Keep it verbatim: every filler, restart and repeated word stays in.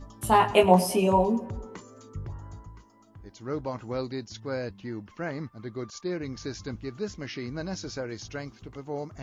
esa emoción. Its robot-welded square tube frame and a good steering system give this machine the necessary strength to perform